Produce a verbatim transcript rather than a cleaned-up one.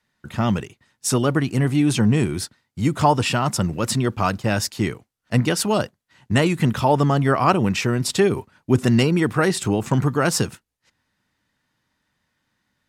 comedy, celebrity interviews, or news, you call the shots on what's in your podcast queue. And guess what? Now you can call them on your auto insurance too with the Name Your Price tool from Progressive.